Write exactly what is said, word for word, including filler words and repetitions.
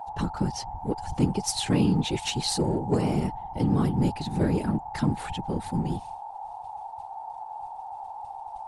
puckered. I think it's strange if she saw where, and might make it very uncomfortable for me.